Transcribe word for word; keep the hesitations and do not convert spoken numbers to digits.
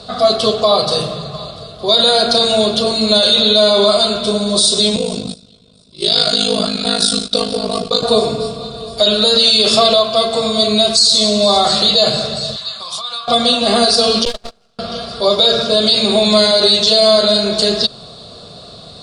حق تقاته ولا تموتن إلا وأنتم مسلمون. يا أيها الناس اتقوا ربكم الذي خلقكم من نفس واحدة وخلق منها زوجها وبث منهما رجالا كثيرا